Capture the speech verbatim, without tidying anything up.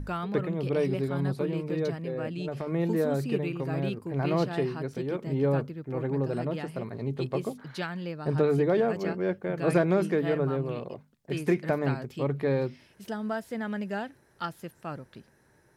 काम और unos breaks, digamos, hay un día que la familia quieren comer en la noche y qué sé yo, y yo lo regulo de la noche hasta la mañanita un poco. Entonces digo, ya voy, voy a caer. O sea, no es que yo lo llevo estrictamente, porque... Islamabad se Namanigar, Asif Faruqi.